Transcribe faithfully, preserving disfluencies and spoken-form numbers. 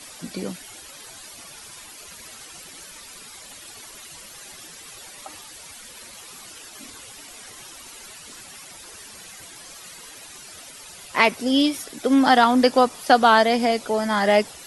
दियो। एटलीस्ट तुम अराउंड देखो, अब सब आ रहे हैं, कौन आ रहा है,